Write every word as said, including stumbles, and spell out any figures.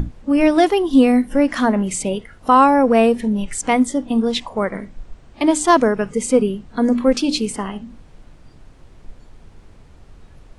We are living here, for economy's sake, far away from the expensive English Quarter, in a suburb of the city on the Portici side.